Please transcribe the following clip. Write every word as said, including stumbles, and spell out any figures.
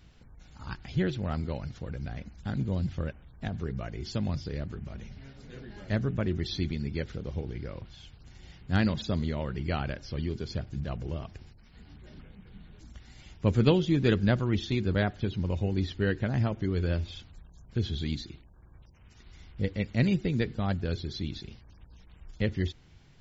Uh, here's what I'm going for tonight. I'm going for everybody. Someone say everybody. Everybody, everybody receiving the gift of the Holy Ghost. Now, I know some of you already got it, so you'll just have to double up. But for those of you that have never received the baptism of the Holy Spirit, can I help you with this? This is easy. And anything that God does is easy. If you're